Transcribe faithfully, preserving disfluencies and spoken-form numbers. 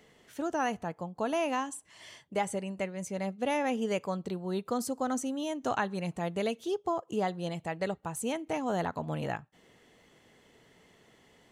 Disfruta de estar con colegas, de hacer intervenciones breves y de contribuir con su conocimiento al bienestar del equipo y al bienestar de los pacientes o de la comunidad.